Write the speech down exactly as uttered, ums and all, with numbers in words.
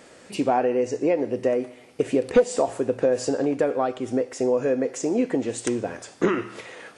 Too bad it is, at the end of the day, if you're pissed off with the person and you don't like his mixing or her mixing, you can just do that.